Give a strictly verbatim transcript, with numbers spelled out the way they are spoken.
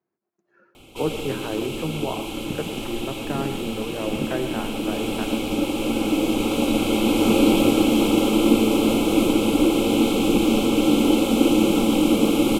嗰次喺中環吉士畢街見到有雞蛋仔